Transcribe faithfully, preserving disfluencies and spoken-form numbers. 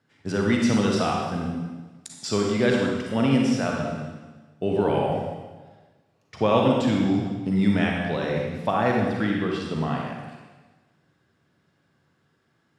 is I read some of this off. And so you guys were twenty and seven overall, twelve and two in U M A C play, five and three versus the M I A C.